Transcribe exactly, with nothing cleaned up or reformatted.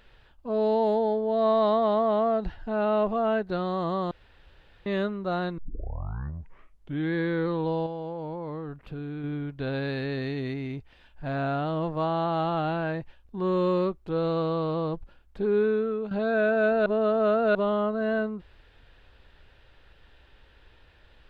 Oh, what have I done in thy name, dear Lord? Today have I looked up to heaven and